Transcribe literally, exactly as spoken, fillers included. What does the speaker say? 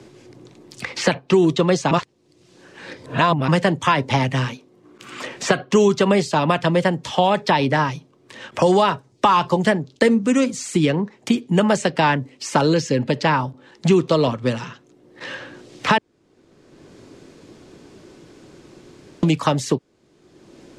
ศัตรูจะไม่สามารถทำให้ท่านพ่ายแพ้ได้ศัตรูจะไม่สามารถทำให้ท่านท้อใจได้เพราะว่าปากของท่านเต็มไปด้วยเสียงที่นมัสการสรรเสริญพระเจ้าอยู่ตลอดเวลาท่านมีความสุข